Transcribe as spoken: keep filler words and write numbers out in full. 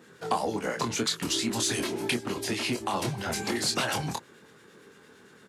Ahora con su exclusivo serum que protege aún antes para un